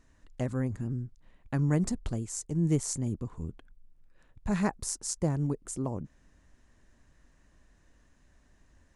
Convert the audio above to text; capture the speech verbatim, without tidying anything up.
Everingham and rent a place in this neighbourhood, perhaps Stanwix Lodge.